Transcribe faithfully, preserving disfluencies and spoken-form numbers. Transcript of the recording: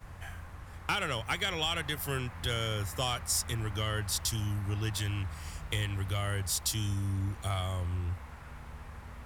I don't know. I got a lot of different uh, thoughts in regards to religion, in regards to um,